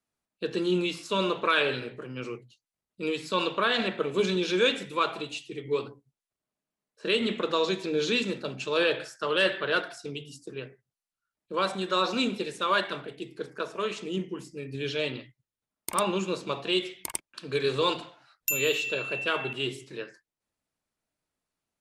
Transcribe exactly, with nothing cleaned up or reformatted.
Это не инвестиционно правильные промежутки. Инвестиционно правильные, вы же не живете два, три, четыре года. Средняя продолжительность жизни там, человека составляет порядка семидесяти лет. И вас не должны интересовать там какие-то краткосрочные импульсные движения. Вам нужно смотреть горизонт, ну, я считаю, хотя бы десять лет.